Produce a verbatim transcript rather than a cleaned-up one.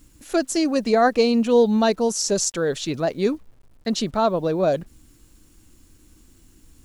Footsie with the Archangel Michael's sister if she'd let you. And she probably would.